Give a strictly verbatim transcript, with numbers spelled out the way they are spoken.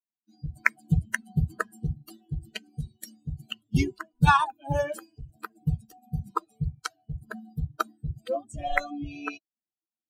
You got hurt. Don't tell me